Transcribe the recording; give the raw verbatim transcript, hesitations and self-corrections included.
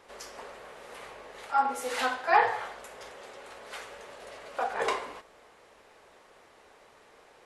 अब इसे ढककर पका लें।